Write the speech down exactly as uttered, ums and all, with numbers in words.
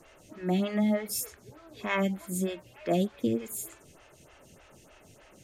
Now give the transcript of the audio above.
Manos Hadzidakis